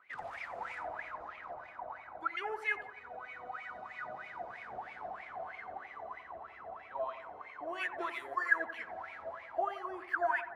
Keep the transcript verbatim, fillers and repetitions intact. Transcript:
Good music. What the freak? Holy crap!